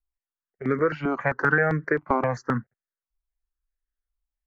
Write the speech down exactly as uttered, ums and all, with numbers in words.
Li vir ji xeteriyan tê parastin.